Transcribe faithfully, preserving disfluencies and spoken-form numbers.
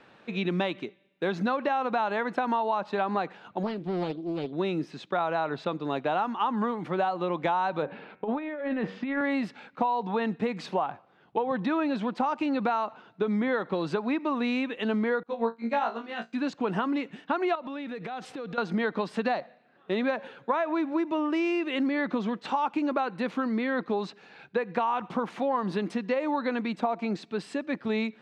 to make it. There's no doubt about it. Every time I watch it, I'm like, I'm waiting for like, like wings to sprout out or something like that. I'm, I'm rooting for that little guy. But, but we are in a series called When Pigs Fly. What we're doing is we're talking about the miracles, that we believe in a miracle working God. Let me ask you this, Quinn. How many, how many of y'all believe that God still does miracles today? Anybody? Right? We, we believe in miracles. We're talking about different miracles that God performs. And today we're going to be talking specifically